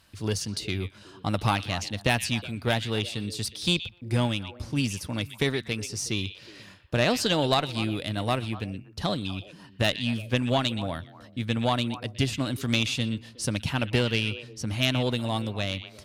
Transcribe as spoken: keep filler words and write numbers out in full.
listened to on the podcast. And if that's you, congratulations. Just keep going, please. It's one of my favorite things to see. But I also know a lot of you, and a lot of you have been telling me that you've been wanting more. You've been wanting additional information, some accountability, some hand-holding along the way.